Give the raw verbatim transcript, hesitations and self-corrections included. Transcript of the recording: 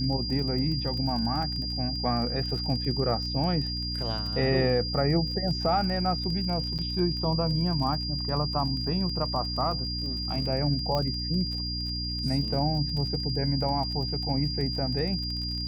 modelo aí de alguma máquina com, com a, essas configurações, claro. é, para eu pensar, né, na, sub, na substituição da minha máquina, porque ela está bem ultrapassada, uhum. ainda é um Core cinco, né? Então se você puder me dar uma força com isso aí também,